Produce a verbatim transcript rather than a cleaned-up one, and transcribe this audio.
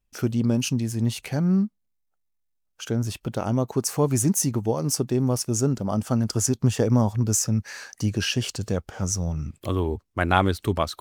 Für die Menschen, die Sie nicht kennen, stellen Sie sich bitte einmal kurz vor, wie sind Sie geworden zu dem, was wir sind? Am Anfang interessiert mich ja immer auch ein bisschen die Geschichte der Person. Also, mein Name ist Thomas